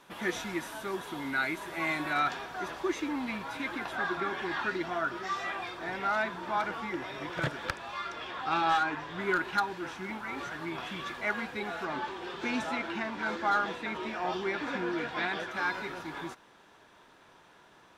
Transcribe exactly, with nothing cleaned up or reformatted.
because she is so, so nice, and uh, is pushing the tickets for the GoPro pretty hard. And I've bought a few because of it. Uh, we are a caliber shooting range. We teach everything from basic handgun firearm safety all the way up to advanced tactics and